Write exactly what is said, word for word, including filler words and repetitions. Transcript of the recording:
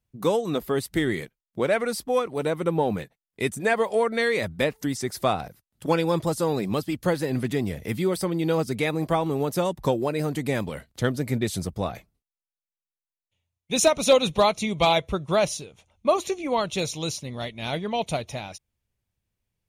Goal in the first period. Whatever the sport, whatever the moment. It's never ordinary at Bet three sixty-five. twenty-one plus only. Must be present in Virginia. If you or someone you know has a gambling problem and wants help, call one eight hundred gambler. Terms and conditions apply. This episode is brought to you by Progressive. Most of you aren't just listening right now. You're multitasking.